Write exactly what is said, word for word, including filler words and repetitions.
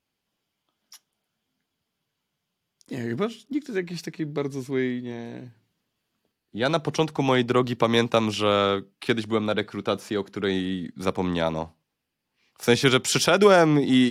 Nie, chyba nigdy jakiejś takiej bardzo złej nie... Ja na początku mojej drogi pamiętam, że kiedyś byłem na rekrutacji, o której zapomniano. W sensie, że przyszedłem i,